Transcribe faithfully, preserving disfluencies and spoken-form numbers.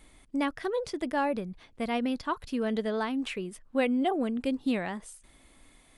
Now come into the garden, that I may talk to you under the lime trees, where no one can hear us."